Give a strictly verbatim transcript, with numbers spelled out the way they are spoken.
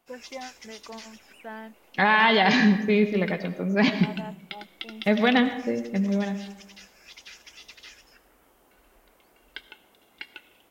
Cuestión de constar. Ah, ya, sí, sí la cacho, entonces. Es buena, sí, es muy buena.